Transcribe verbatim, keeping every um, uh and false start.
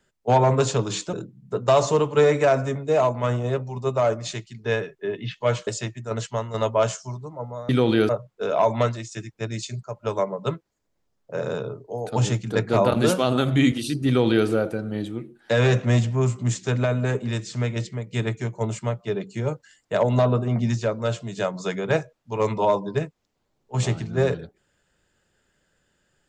O alanda çalıştım. Daha sonra buraya geldiğimde Almanya'ya burada da aynı şekilde e, iş baş S A P danışmanlığına başvurdum ama dil oluyor. E, Almanca istedikleri için kabul olamadım. E, o, o şekilde kaldı. Danışmanlığın büyük işi dil oluyor zaten mecbur. Evet, mecbur müşterilerle iletişime geçmek gerekiyor, konuşmak gerekiyor. Ya onlarla da İngilizce anlaşmayacağımıza göre buranın doğal dili o şekilde